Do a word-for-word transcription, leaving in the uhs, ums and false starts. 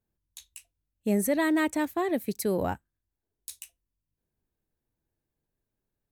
Yanzu rana ta fara fitowa.